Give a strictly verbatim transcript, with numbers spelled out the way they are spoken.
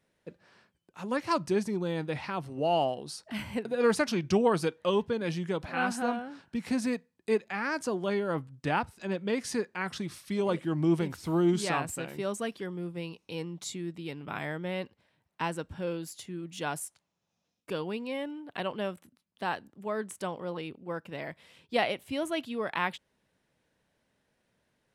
I like how Disneyland, they have walls. They're essentially doors that open as you go past uh-huh. them, because it it adds a layer of depth and it makes it actually feel like you're moving it, through yes, something. Yes, it feels like you're moving into the environment as opposed to just going in. I don't know if that words don't really work there. Yeah, it feels like you were actually